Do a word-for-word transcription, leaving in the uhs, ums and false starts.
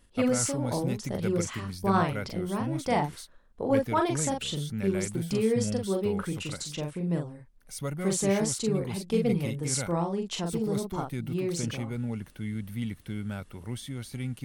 He was so old that he was half blind and rather deaf, but with one exception, he was the dearest of living creatures to Geoffrey Miller. For Sarah Stewart had given him the sprawly, chubby little pup years ago.